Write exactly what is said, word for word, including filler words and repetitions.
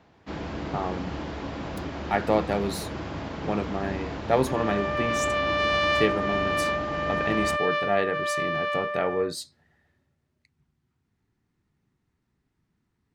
Um, I thought that was one of my that was one of my least favorite moments of any sport that I had ever seen. I thought that was